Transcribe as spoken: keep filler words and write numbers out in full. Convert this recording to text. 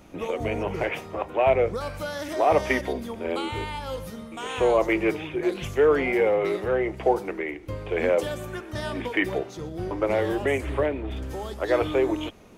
I mean, a lot of a lot of people, and so I mean, it's it's very uh, very important to me to have these people. I mean, I remain friends. I got to say, with just